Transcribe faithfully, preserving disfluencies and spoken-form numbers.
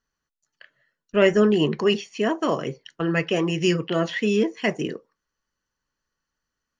Roeddwn i'n gweithio ddoe, ond mae gen i ddiwrnod rhydd heddiw.